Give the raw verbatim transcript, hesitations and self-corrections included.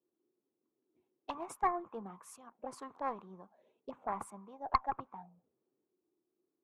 En esta última acción resultó herido y fue ascendido a capitán.